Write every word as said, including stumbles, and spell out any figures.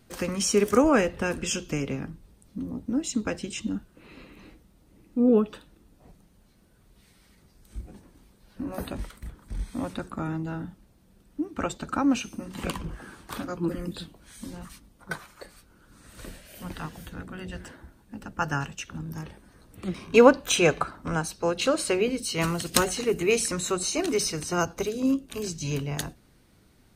Это не серебро, это бижутерия. Вот, ну, симпатично. Вот. Вот, так. Вот такая, да. Ну, просто камушек внутри. На какой-нибудь. Да. Вот так вот выглядит. Это подарочек нам дали. И вот чек у нас получился. Видите, мы заплатили две тысячи семьсот семьдесят за три изделия.